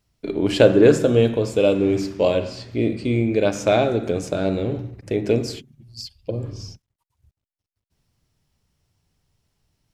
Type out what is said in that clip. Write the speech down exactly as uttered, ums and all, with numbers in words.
O xadrez também é considerado um esporte. Que, que engraçado pensar, não? Tem tantos tipos de esportes.